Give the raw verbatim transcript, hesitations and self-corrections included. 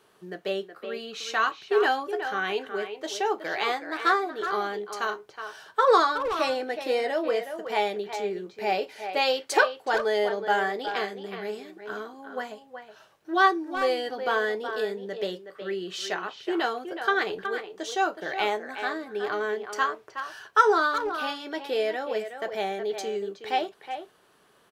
the bakery, the bakery shop, shop, you know, you the know, kind, the kind with the sugar, the sugar and the honey, and honey on top. top. Along, Along came a kiddo with a penny, penny to pay. pay. They, they took one little bunny and they ran, ran away. away. One, one little bunny, bunny in the bakery, in the bakery shop, shop, you know, you the, know kind, the kind with the sugar, with the sugar and the honey, and honey on top. top. Along, Along came a kiddo with a penny, penny to pay. pay.